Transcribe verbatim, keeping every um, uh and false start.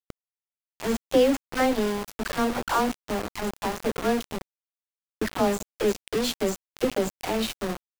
and save money to come after and started working because it reaches biggest action.